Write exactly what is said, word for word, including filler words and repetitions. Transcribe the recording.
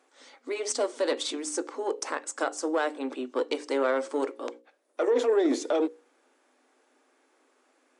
Reeves told Phillips she would support tax cuts for working people if they were affordable. Uh, Rachel Reeves, um,